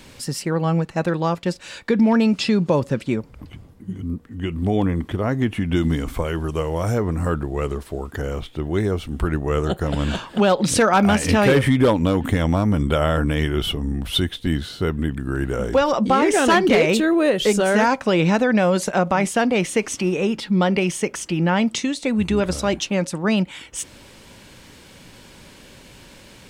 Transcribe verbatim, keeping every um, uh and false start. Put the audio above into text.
is here along with Heather Loftus. Good morning to both of you. Good, good morning. Could I get you to do me a favor, though? I haven't heard the weather forecast. Do we have some pretty weather coming? Well, sir, I must I, tell you. In case you don't know, Kim, I'm in dire need of some sixty, seventy degree days. Well, by You're Sunday. Get your wish, exactly. Sir. Heather knows. Uh, by Sunday, sixty-eight. Monday, sixty-nine. Tuesday, we do have a slight chance of rain.